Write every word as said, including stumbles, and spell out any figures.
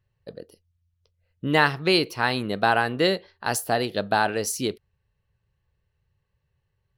بده. نحوه تعیین برنده از طریق بررسی